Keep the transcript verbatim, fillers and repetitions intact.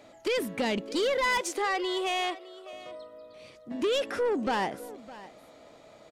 छत्तीसगढ़ की राजधानी है। देखो बस